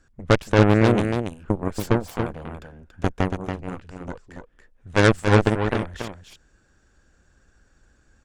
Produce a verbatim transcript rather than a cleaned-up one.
But there were many who were so hardened that they would not look. Therefore they crashed.